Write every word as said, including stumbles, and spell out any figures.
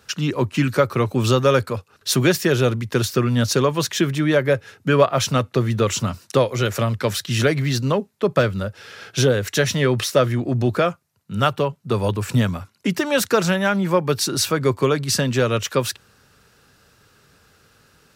szli o kilka kroków za daleko. Sugestia, że arbiter z Torunia celowo skrzywdził Jagę, była aż nadto widoczna. To, że Frankowski źle gwizdnął, to pewne. Że wcześniej obstawił u Buka, na to dowodów nie ma. I tymi oskarżeniami wobec swego kolegi sędzia Raczkowski